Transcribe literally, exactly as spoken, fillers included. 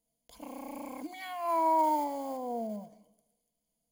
Meow.